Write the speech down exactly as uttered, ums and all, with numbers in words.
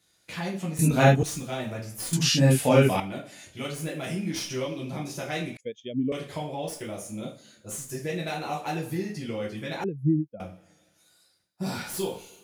keinen von diesen drei Bussen rein, weil die zu schnell voll waren. Ne? Die Leute sind ja immer hingestürmt und haben sich da reingequetscht. Die haben die Leute kaum rausgelassen. Ne? Das ist, die werden ja dann auch alle wild, die Leute. Die werden ja alle wild dann. So,